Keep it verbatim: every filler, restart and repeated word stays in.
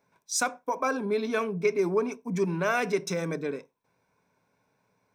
sappo ɓal miliyon geɗe woni ujunnaaje temedere